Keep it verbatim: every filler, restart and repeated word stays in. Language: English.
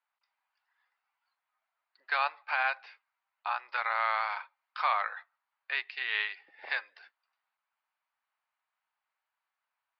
gun pad under a car, aka Hind.